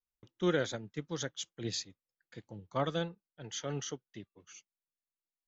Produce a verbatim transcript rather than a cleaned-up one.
Estructures amb tipus explícit que concorden en són subtipus.